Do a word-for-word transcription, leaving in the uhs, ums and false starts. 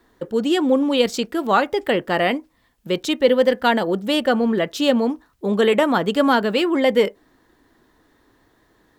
புதிய முன்முயற்சிக்கு வாழ்த்துகள், கரண். வெற்றி பெறுவதற்கான உத்வேகமும் லட்சியமும் உங்களிடம் அதிகமாகவே உள்ளது.